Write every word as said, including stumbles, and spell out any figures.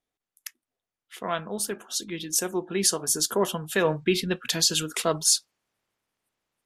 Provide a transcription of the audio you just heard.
Frohman also prosecuted several police officers caught on film beating the protesters with clubs.